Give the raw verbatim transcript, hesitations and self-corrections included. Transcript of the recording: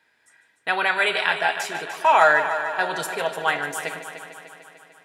Now when I'm ready to add that to the card, I will just peel up the liner and stick it.